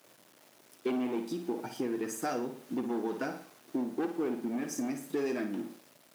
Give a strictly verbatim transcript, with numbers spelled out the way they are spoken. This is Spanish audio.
En el equipo ajedrezado de Bogotá jugó por el primer semestre del año.